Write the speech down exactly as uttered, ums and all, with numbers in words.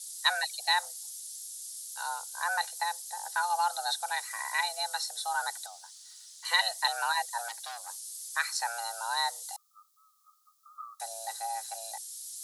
اما الكتاب آه اما الكتاب فهو برضه بيذكر لك الحقائق دي بس بصورة مكتوبة. هل المواد المكتوبة احسن من المواد في ال في, في